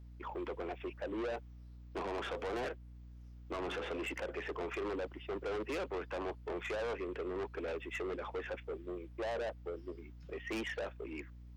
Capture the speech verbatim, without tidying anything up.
y junto con la Fiscalía nos vamos a oponer, vamos a solicitar que se confirme la prisión preventiva porque estamos confiados y entendemos que la decisión de la jueza fue muy clara, fue muy precisa, fue